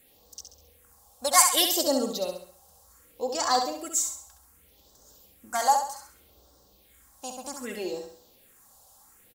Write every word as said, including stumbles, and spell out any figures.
बेटा एक सेकंड रुक जाओ। ओके, आई थिंक कुछ गलत पीपीटी खुल गई है।